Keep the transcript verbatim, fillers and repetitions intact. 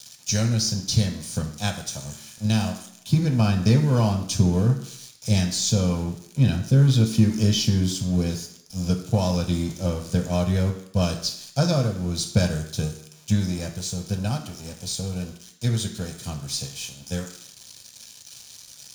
Jonas and Kim from Avatar. Now, keep in mind, they were on tour, and so, you know, there's a few issues with the quality of their audio, but I thought it was better to do the episode than not do the episode, and it was a great conversation. There